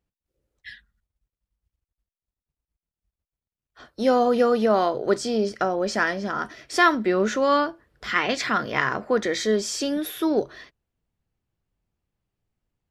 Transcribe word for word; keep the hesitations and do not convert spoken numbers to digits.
有有有，我记呃，我想一想啊，像比如说台场呀，或者是新宿，